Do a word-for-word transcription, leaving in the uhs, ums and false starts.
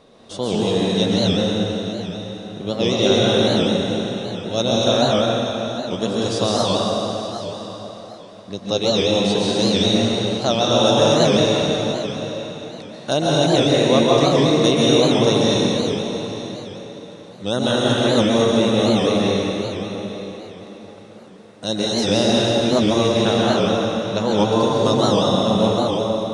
صوم ينام بغير علم ولا تعب وباختصار للطريق المستقيم هذا ولا نعم أنا في وقت بين وقتين. ما معنى الأمر بين وقتين؟ الإنسان يقضي له وقت مضى